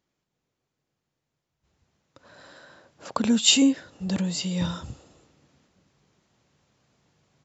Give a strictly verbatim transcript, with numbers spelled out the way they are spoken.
включи друзья